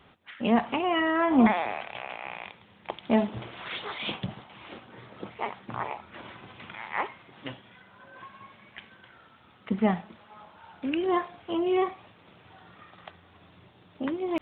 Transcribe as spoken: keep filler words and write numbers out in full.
Ya, Eyang. Ya. Kejar. Ini lah, ini lah. Ini lah.